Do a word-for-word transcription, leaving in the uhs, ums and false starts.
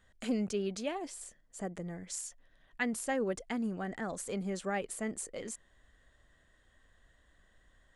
"Indeed, yes," said the nurse, "and so would anyone else in his right senses."